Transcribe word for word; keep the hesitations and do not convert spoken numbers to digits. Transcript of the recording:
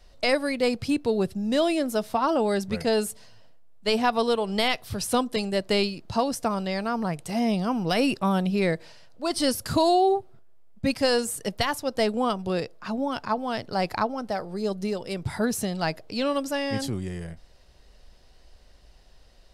everyday people with millions of followers because right. they have a little knack for something that they post on there. And I'm like, dang, I'm late on here, which is cool because if that's what they want, but I want, I want like, I want that real deal in person. Like, you know what I'm saying? Me too. Yeah. Yeah.